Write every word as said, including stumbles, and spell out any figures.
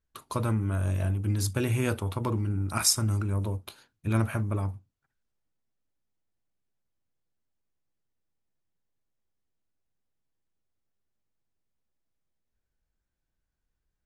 القدم آه، يعني بالنسبة لي هي تعتبر من أحسن الرياضات اللي أنا بحب ألعبها.